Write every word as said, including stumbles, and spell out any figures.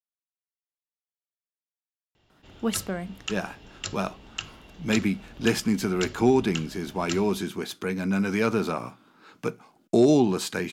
Whispering. Yeah, well, maybe listening to the recordings is why yours is whispering and none of the others are. But all the stations